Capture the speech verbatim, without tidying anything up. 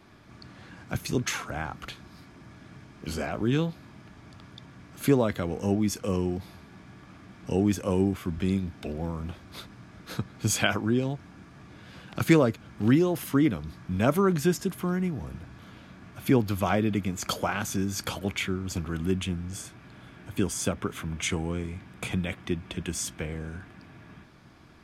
I feel trapped. Is that real? I feel like I will always owe, always owe for being born. Is that real? I feel like real freedom never existed for anyone. I feel divided against classes, cultures, and religions. I feel separate from joy, connected to despair.